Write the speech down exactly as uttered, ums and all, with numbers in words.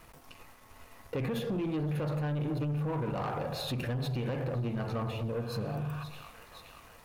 Der Küstenlinie sind fast keine Inseln vorgelagert, sie grenzt direkt an den Atlantischen Ozean.